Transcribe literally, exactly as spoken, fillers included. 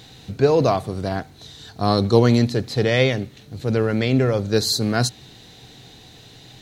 build off of that uh, going into today and, and for the remainder of this semester.